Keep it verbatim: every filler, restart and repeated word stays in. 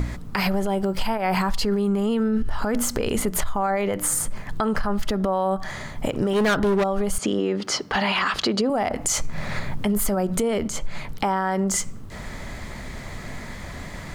I was like, okay, I have to rename Heartspace. It's hard, it's uncomfortable, it may not be well received, but I have to do it. And so I did. And